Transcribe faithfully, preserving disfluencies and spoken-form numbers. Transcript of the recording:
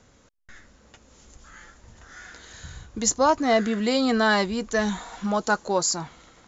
бесплатные объявления на авито мотокоса